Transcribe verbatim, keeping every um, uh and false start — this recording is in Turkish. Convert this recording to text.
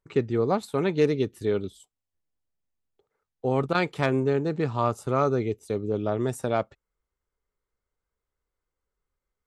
ediyorlar, sonra geri getiriyoruz. Oradan kendilerine bir hatıra da getirebilirler. Mesela